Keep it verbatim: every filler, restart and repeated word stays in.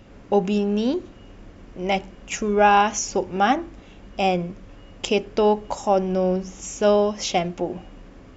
Obimin Natura Stoma and Ketoconazole Shampoo